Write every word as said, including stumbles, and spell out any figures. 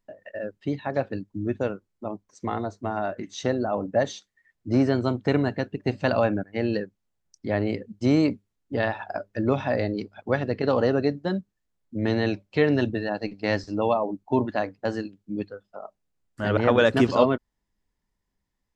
في حاجه في الكمبيوتر لو انت تسمع عنها اسمها الشيل او الباش. دي زي نظام ترمينال كانت بتكتب فيها الاوامر، هي اللي يعني دي يعني اللوحه يعني واحده كده قريبه جدا من الكيرنل بتاعت الجهاز اللي هو او الكور بتاع جهاز الكمبيوتر ف انا يعني هي بحاول اكيف بتنفذ اب اوامر.